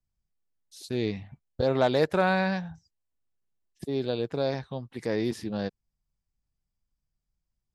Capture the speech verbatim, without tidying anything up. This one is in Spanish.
Sí, pero la letra, sí, la letra es complicadísima.